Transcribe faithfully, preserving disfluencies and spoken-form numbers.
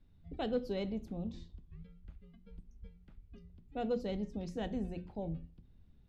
If I go to edit mode, if I go to edit mode, you see that this is a curve.